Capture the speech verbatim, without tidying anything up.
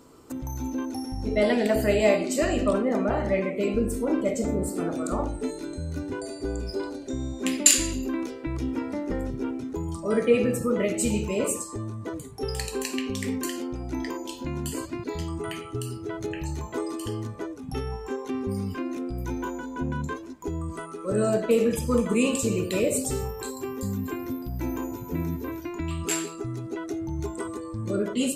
இப்போ எல்லாம் நல்லா ஃப்ரை ஆயிடுச்சு. இப்போ வந்து நம்ம ரெண்டு டேபிள் ஸ்பூன் கெச்சப் யூஸ் பண்ண போகிறோம். ஒரு table spoon red chilli paste, ஒரு table spoon green chilli paste, ஒரு டீ